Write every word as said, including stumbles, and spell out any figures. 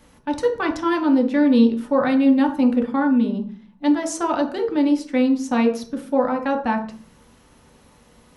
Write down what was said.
I took my time on the journey, for I knew nothing could harm me, and I saw a good many strange sights before I got back to